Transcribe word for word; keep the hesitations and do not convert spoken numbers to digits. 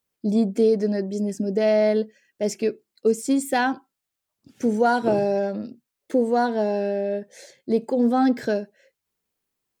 l'idée de notre business model, parce que aussi ça, pouvoir, euh, pouvoir euh, les convaincre